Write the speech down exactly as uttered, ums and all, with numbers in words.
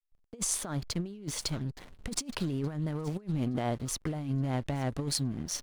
This sight amused him, particularly when there were women there displaying their bare bosoms.